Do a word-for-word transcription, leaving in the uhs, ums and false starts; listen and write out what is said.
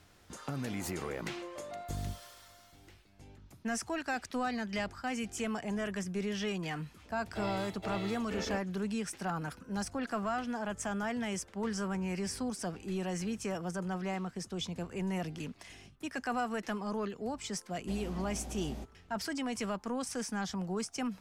Анализируем. Насколько актуальна для Абхазии тема энергосбережения? Как э, эту проблему решают в других странах? Насколько важно рациональное использование ресурсов и развитие возобновляемых источников энергии? И какова в этом роль общества и властей? Обсудим эти вопросы с нашим гостем,